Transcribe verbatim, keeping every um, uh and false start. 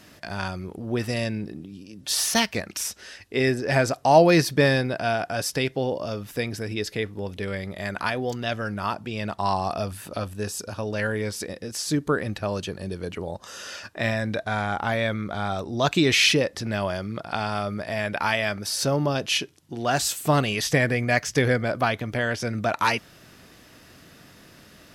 um, within seconds is has always been a, a staple of things that he is capable of doing. And I will never not be in awe of, of this hilarious, super intelligent individual. And uh, I am uh, lucky as shit to know him. Um, and I am so much less funny standing next to him by comparison, but I